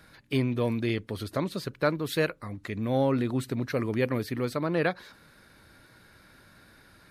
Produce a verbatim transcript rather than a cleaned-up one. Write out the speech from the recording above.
en donde pues estamos aceptando ser, aunque no le guste mucho al gobierno decirlo de esa manera,